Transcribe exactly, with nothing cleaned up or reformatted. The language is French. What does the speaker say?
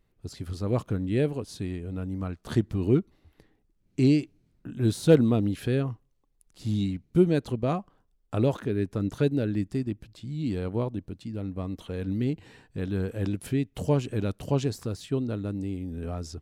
Parce qu'il faut savoir qu'un lièvre, c'est un animal très peureux et le seul mammifère qui peut mettre bas alors qu'elle est en train d'allaiter des petits et avoir des petits dans le ventre. Elle, met, elle, elle, fait trois, elle a trois gestations dans l'année, une vase.